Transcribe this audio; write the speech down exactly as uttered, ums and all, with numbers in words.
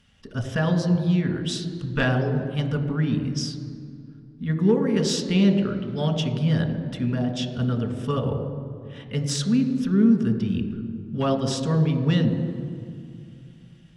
A thousand years, the battle and the breeze. Your glorious standard launch again to match another foe, and sweep through the deep while the stormy wind